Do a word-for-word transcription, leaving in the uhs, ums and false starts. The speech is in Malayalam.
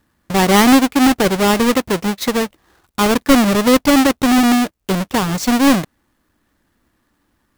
വരാനിരിക്കുന്ന പരിപാടിയുടെ പ്രതീക്ഷകൾ അവർക്ക് നിറവേറ്റാൻ പറ്റുമെന്ന് എനിക്ക് ആശങ്കയുണ്ട്.